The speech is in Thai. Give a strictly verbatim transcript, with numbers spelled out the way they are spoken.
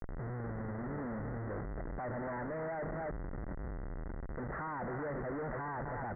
ไปทำงานไม่ว่าถ้าเป็นท่าไปเที่ยวใช้ยิ่งท่านะครับ